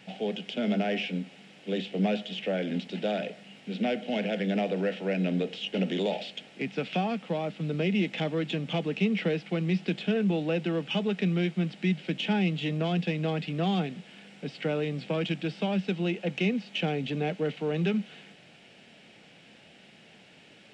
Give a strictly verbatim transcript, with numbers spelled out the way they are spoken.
or determination, at least for most Australians today. There's no point having another referendum that's going to be lost. It's a far cry from the media coverage and public interest when Mr Turnbull led the Republican movement's bid for change in nineteen ninety-nine. Australians voted decisively against change in that referendum,